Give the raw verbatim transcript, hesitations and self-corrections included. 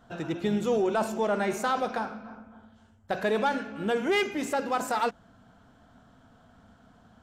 د پنځو لس کورنۍ حساب وکړه تقریبا نوي فیصد ورسره